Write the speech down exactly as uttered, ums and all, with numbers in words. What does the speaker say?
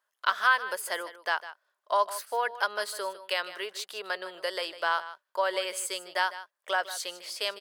ꯑꯍꯥꯟꯕ ꯁꯔꯨꯛꯇ ꯑꯣꯛꯁꯐꯣꯔꯗ ꯑꯃꯁꯨꯡ ꯀꯦꯝꯕ꯭ꯔꯤꯖꯀꯤ ꯃꯅꯨꯡꯗ ꯂꯩꯕ ꯀꯣꯂꯦꯖꯁꯤꯡꯗ ꯀ꯭ꯂꯕꯁꯤꯡ ꯁꯦꯝ